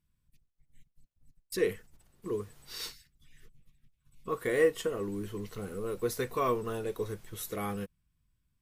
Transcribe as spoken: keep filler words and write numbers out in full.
Sì, lui. Ok, c'era lui sul treno. Beh, questa è qua una delle cose più strane.